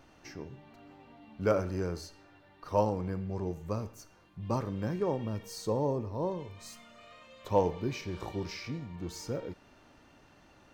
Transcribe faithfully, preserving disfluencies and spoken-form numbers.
شد. لعلی از کان مروت بر نیامد سال هاست، تابش خورشید و سعی